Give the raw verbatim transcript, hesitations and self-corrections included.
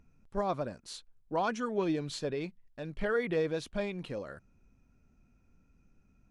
Providence, Roger Williams City, and Perry Davis Painkiller.